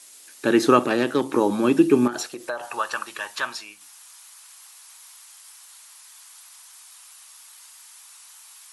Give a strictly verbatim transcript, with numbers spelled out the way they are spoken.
Dari Surabaya ke Bromo itu cuma sekitar dua jam tiga jam sih.